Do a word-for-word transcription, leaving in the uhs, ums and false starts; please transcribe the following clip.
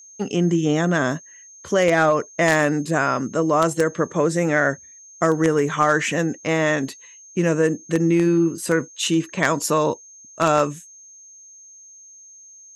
Indiana play out, and um, the laws they're proposing are are really harsh. And and you know the the new sort of chief counsel of